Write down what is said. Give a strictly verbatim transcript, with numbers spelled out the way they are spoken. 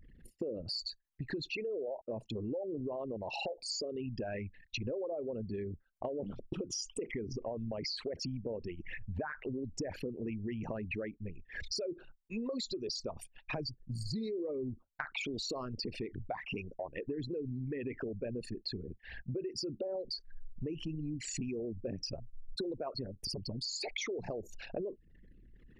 first. Because do you know what? After a long run on a hot, sunny day, do you know what I want to do? I want to put stickers on my sweaty body. That will definitely rehydrate me. So most of this stuff has zero actual scientific backing on it. There's no medical benefit to it. But it's about making you feel better. It's all about, you know, sometimes sexual health. And look,